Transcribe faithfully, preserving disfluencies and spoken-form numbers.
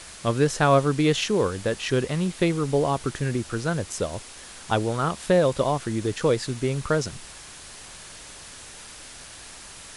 Of this, however, be assured that should any favorable opportunity present itself, I will not fail to offer you the choice of being present.